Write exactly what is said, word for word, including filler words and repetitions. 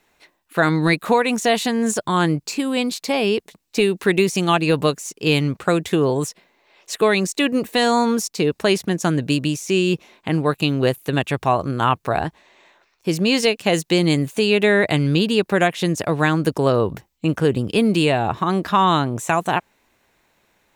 From recording sessions on two-inch tape to producing audiobooks in Pro Tools, scoring student films to placements on the B B C and working with the Metropolitan Opera. His music has been in theater and media productions around the globe, including India, Hong Kong, South Africa.